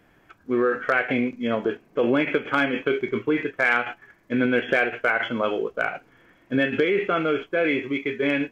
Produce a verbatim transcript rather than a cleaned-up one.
We were tracking, you know, the, the length of time it took to complete the task, and then their satisfaction level with that. And then based on those studies, we could then